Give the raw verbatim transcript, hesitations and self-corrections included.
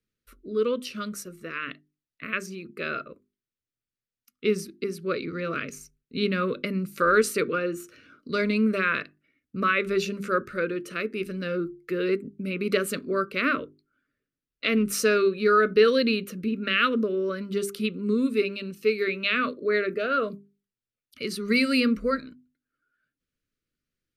little chunks of that as you go is is what you realize. You know, and first it was learning that my vision for a prototype, even though good, maybe doesn't work out. And so your ability to be malleable and just keep moving and figuring out where to go is really important.